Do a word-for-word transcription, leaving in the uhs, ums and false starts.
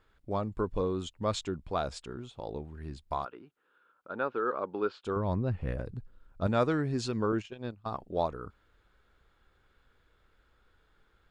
One proposed mustard plasters all over his body, another a blister on the head, another his immersion in hot water.